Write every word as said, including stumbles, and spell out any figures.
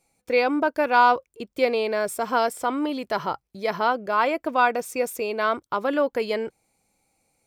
त्र्यम्बकराव् इत्यनेन सह सम्मिलितः, यः गायकवाडस्य सेनाम् अवलोकयन्